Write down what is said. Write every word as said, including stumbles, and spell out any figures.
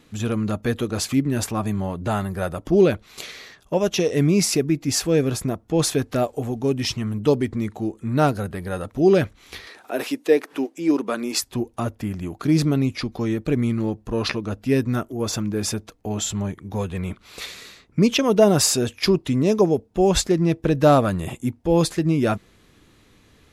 Obzirom da petog svibnja slavimo Dan grada Pule, ova će emisija biti svojevrsna posveta ovogodišnjem dobitniku nagrade grada Pule, arhitektu i urbanistu Atiliju Krizmaniću, koji je preminuo prošloga tjedna u osamdeset osmoj godini. Mi ćemo danas čuti njegovo posljednje predavanje i posljednji javni